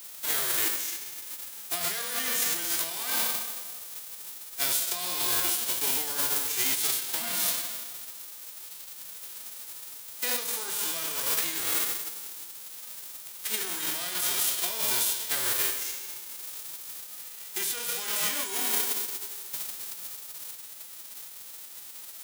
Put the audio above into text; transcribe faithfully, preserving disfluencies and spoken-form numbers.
heritage. A heritage with God as followers of the Lord Jesus Christ. In the first letter of Peter, Peter reminds us of this heritage. He says, "But you